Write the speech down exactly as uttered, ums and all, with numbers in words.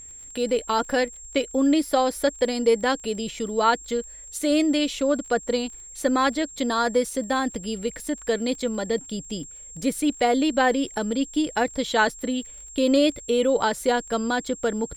दे द्हाके दे आखर ते उन्नी सौ सत्तरें दे द्हाके दी शुरुआत च सेन दे शोधपत्रें समाजक चुनाऽ दे सिद्धांत गी विकसत करने च मदद कीती, जिस्सी पैह्‌ली बारी अमरीकी अर्थशास्त्री केनेथ एरो आसेआ कम्मा च प्रमुखता दित्ती गेई।